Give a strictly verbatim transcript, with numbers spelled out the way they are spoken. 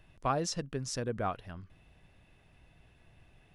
Spies had been set about him.